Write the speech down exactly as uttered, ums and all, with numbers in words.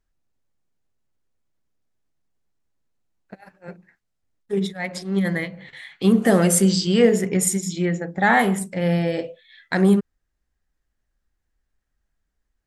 Enjoadinha, né? Então, esses dias, esses dias atrás, é, a minha